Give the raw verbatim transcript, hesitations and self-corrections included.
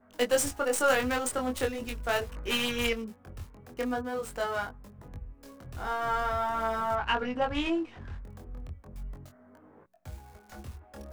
Entonces por eso a mí me gusta mucho Linkin Park. Y ¿qué más me gustaba? Uh, Avril Lavigne.